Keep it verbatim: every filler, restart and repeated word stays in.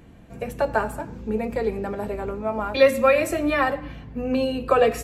esta taza. Miren qué linda, me la regaló mi mamá. Les voy a enseñar mi colección